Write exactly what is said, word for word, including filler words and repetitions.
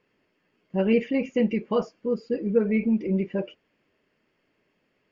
Tariflich sind die Postbusse überwiegend in die Verkehrsverbünde